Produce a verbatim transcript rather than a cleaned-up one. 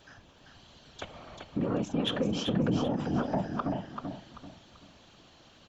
Белоснежка и Семь гномов.